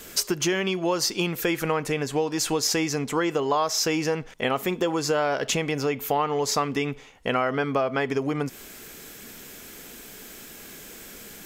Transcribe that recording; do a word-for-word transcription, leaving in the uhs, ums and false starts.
The journey was in FIFA nineteen as well. This was season three, the last season, and I think there was a, a Champions League final or something, and I remember maybe the women's